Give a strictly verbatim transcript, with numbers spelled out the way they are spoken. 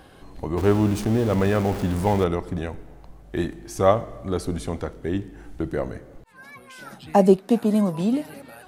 On veut révolutionner la manière dont ils vendent à leurs clients. Et ça, la solution TACPay le permet. Avec P P L Mobile,